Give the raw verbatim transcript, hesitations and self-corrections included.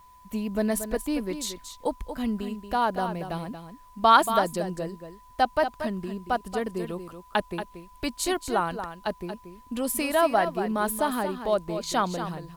ਦੀ ਬਨਸਪਤੀ ਵਿੱਚ ਉਪਖੰਡੀ ਘਾਹ ਦਾ ਮੈਦਾਨ, ਬਾਂਸ ਦਾ ਜੰਗਲ, ਤਪਤ ਖੰਡੀ ਪਤਝੜ ਦੇ ਰੁੱਖ ਅਤੇ ਪਿਚਰ ਪਲਾਂਟ ਅਤੇ ਡ੍ਰੋਸੇਰਾ ਵਰਗੇ ਮਾਂਸਾਹਾਰੀ ਪੌਦੇ ਸ਼ਾਮਲ ਹਨ।